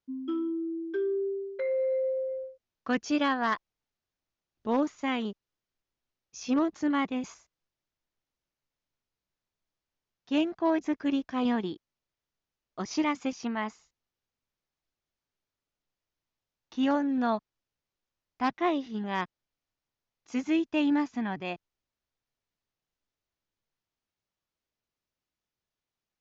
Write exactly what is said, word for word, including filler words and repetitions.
こちらは、防災、下妻です。健康づくり課より、お知らせします。気温の高い日が続いていますので、